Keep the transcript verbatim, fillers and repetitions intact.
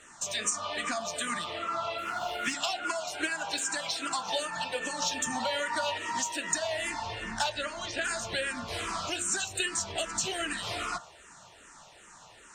becomes duty. The utmost manifestation of love and devotion to America is today, as it always has been, resistance of tyranny.